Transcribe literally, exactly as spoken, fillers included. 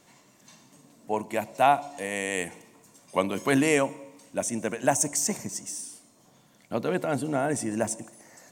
Porque hasta eh, cuando después leo las, las exégesis. La otra vez estaba haciendo un análisis de las,